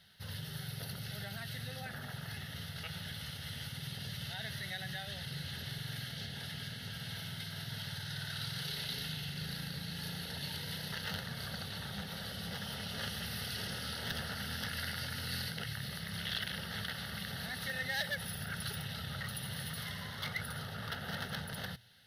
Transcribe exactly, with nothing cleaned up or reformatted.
Udah ngacir duluan. Ada ketinggalan jauh. Ngacir aja.